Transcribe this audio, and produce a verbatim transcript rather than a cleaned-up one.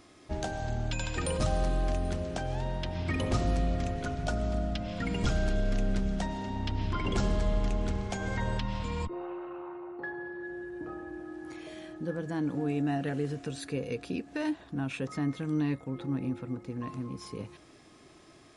Dobar dan u ime realizatorske ekipe naše centralne kulturno-informativne emisije.